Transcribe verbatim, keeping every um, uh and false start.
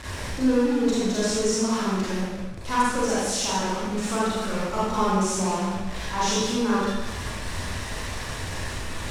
Moon into Dursley's Mohammedan, cast Cosette's shadow in front of her upon the lawn as she came out